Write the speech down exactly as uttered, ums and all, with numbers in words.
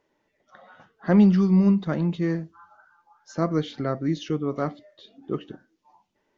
همین جور موند تا اینکه صبرش لبریز شد و رفت دکتر.